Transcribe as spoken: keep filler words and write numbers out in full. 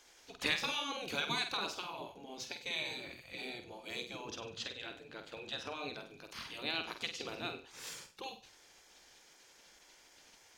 대선 결과에 따라서 뭐 세계의 뭐 외교 정책이라든가 경제 상황이라든가 다 영향을 받겠지만은 또